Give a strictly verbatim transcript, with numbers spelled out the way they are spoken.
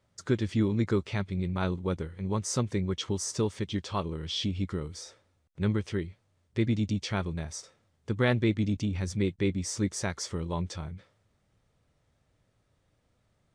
It's good if you only go camping in mild weather and want something which will still fit your toddler as she he grows. Number three. Baby D D Travel Nest. The brand Baby D D has made baby sleep sacks for a long time.